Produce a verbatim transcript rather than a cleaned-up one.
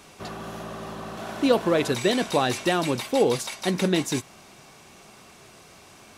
The operator then applies downward force and commences